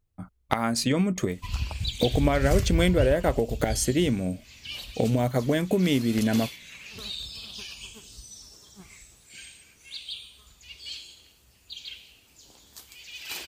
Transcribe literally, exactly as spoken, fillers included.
ahansi y'omutwe okumariraho kimwe endwara y'akakooko ka siriimu omwaka gw'enkumi ibiri na makumi